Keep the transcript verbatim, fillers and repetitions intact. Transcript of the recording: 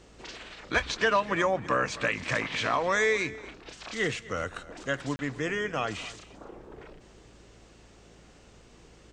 Let's get on with your birthday cake, shall we? Yes, Buck. That would be very nice.